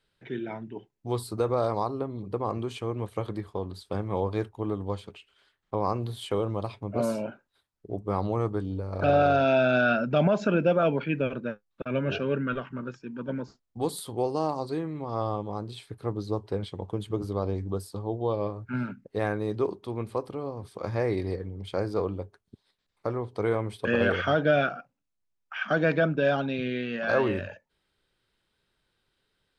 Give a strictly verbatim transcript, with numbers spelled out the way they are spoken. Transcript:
الاكل اللي عنده. بص ده بقى يا معلم، ده ما عندوش شاورما فراخ دي خالص، فاهم؟ هو غير كل البشر. هو عنده شاورما لحمة بس، اه. ومعمولة بال ده ده مصر ده بقى ابو حيدر ده، طالما شاورما لحمه بس يبقى ده مصر. بص والله العظيم ما, ما عنديش فكرة بالظبط يعني، عشان ما اكونش بكذب عليك، بس هو مم. يعني دقته من فترة ف- هايل يعني، مش عايز اقول لك، حلو بطريقة مش آه، طبيعية يعني. حاجه حاجه جامده يعني. قوي. آه،